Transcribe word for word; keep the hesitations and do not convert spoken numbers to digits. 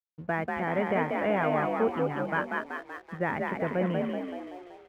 ba tare da tsayawa ko'ina ba, za a ci gaba ne